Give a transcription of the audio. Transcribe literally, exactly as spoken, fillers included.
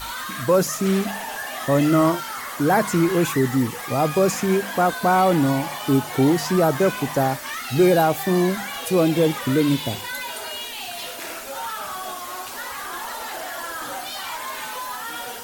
bọ́ sí ọ̀nà láti Òṣòdì wàá bọ́ sí pápá ọ̀nà Èkó sí Abẹ́òkúta gbéra fún two hundred kilometre.